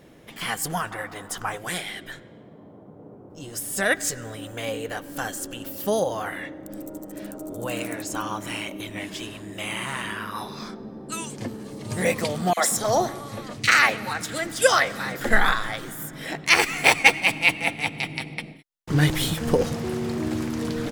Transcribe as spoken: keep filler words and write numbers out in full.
has wandered into my web. You certainly made a fuss before. Where's all that energy now? Wriggle morsel, I want to enjoy my prize. My people.